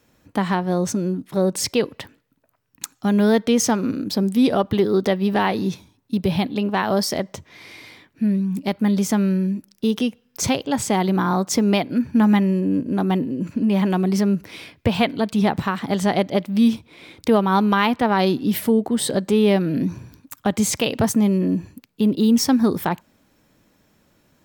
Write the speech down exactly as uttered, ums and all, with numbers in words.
der har været sådan vredet skævt. Og noget af det, som, som vi oplevede, da vi var i, i behandling, var også, at, hmm, at man ligesom ikke taler særlig meget til manden, når man, når man, ja, når man ligesom behandler de her par. Altså at, at vi, det var meget mig, der var i, i fokus, og det, øhm, og det skaber sådan en, en ensomhed faktisk.